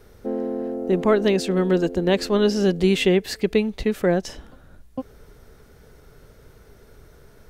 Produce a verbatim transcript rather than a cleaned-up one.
The important thing is to remember that the next one is a D shape, skipping two frets.